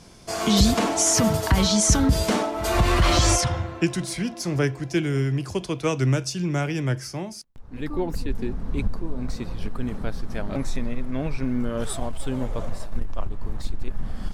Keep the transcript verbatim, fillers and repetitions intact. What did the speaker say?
Agissons, agissons, agissons. Et tout de suite, on va écouter le micro-trottoir de Mathilde, Marie et Maxence. L'éco-anxiété. Éco-anxiété, je connais pas ce terme. Anxiété, non, je ne me sens absolument pas concerné par l'éco-anxiété.